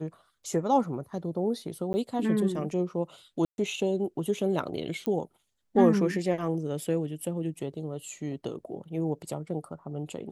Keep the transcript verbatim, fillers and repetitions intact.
学不到什么太多东西，所以我一开始就想就是说我去升我去升两年硕，或者说是这样子的，所以我就最后就决定了去德国，因为我比较认可他们这一